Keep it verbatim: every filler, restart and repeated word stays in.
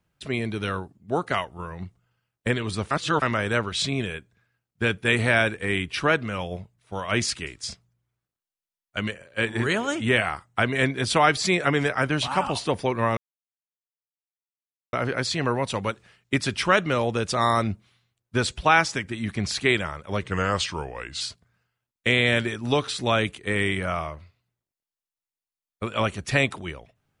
me into their workout room, and it was the first time I had ever seen it, that they had a treadmill for ice skates. I mean, it, really? Yeah. I mean, and, and so I've seen, I mean, there's wow. a couple still floating around. I, I see them every once in a while, but it's a treadmill that's on this plastic that you can skate on, like an Astro Ice. And it looks like a, uh, like a tank wheel.